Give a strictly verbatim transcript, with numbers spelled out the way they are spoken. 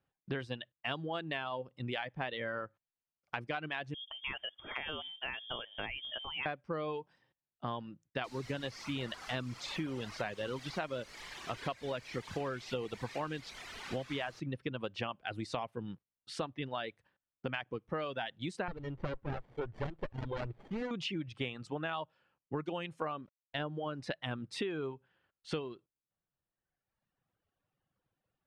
There's an M one now in the iPad Air. I've got to imagine iPad Pro um, that we're going to see an M two inside that. It'll just have a, a couple extra cores, so the performance won't be as significant of a jump as we saw from something like the MacBook Pro that used to have an Intel processor, jump to M one, huge, huge gains. Well, now we're going from M one to M two, so